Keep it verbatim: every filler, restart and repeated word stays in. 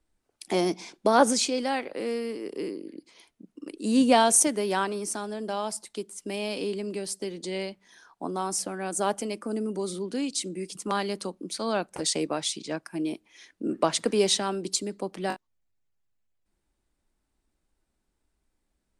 Eee, bazı şeyler, eee, iyi gelse de, yani, insanların daha az tüketmeye eğilim göstereceği, ondan sonra zaten ekonomi bozulduğu için büyük ihtimalle toplumsal olarak da şey başlayacak, hani, başka bir yaşam biçimi popüler